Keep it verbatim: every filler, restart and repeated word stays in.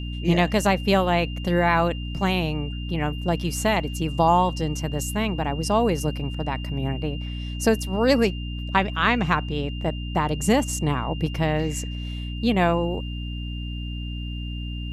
You yeah. know, because I feel like throughout playing, you know, like you said, it's evolved into this thing, but I was always looking for that community. So it's really, I'm, I'm happy that that exists now because, you know,